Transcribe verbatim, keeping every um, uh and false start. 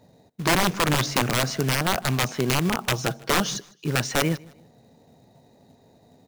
Dóna informació relacionada amb el cinema, els actors i les sèries.